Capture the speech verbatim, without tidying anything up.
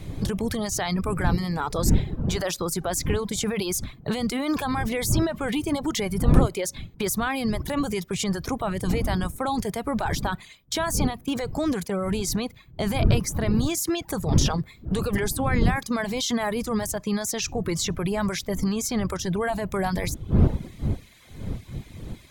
Tributin e saj në programin e NATO-s. Gjithashtu, sipas kreut të qeverisë, vendi ynë ka marrë vlerësime për rritjen e buxhetit të mbrojtjes, pjesëmarrjen me trembëdhjetë përqind të trupave të veta në frontet e përbashkëta, qasjen aktive kundër terrorizmit dhe ekstremizmit të dhunshëm. Duke vlerësuar lart marrëveshjen e arritur mes Atinës e Shkupit, Shqipëria mbështet nisjen e procedurave për antarësi.